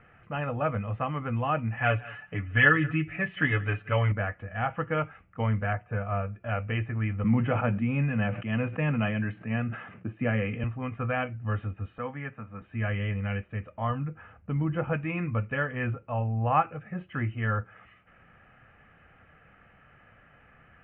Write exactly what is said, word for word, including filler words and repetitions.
nine eleven. Osama bin Laden has a very deep history of this, going back to Africa, going back to uh, uh, basically the Mujahideen in Afghanistan, and I understand the C I A influence of that versus the Soviets, as the C I A in the United States armed the Mujahideen, but there is a lot of history here